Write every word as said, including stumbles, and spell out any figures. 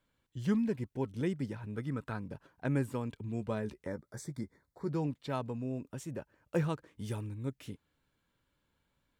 ꯌꯨꯝꯗꯒꯤ ꯄꯣꯠ ꯂꯩꯕ ꯌꯥꯍꯟꯕꯒꯤ ꯃꯇꯥꯡꯗ ꯑꯦꯃꯥꯖꯣꯟ ꯃꯣꯕꯥꯏꯜ ꯑꯦꯞ ꯑꯁꯤꯒꯤ ꯈꯨꯗꯣꯡꯆꯥꯕ ꯃꯑꯣꯡ ꯑꯁꯤꯗ ꯑꯩꯍꯥꯛ ꯌꯥꯝꯅ ꯉꯛꯈꯤ ꯫